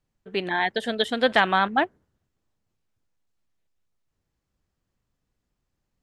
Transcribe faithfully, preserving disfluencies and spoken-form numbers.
পারবি না, এত সুন্দর সুন্দর জামা আমার।